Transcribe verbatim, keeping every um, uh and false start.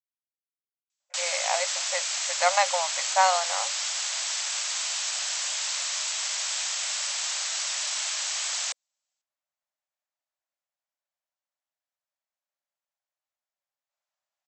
que a veces se, se torna como pesado, ¿no?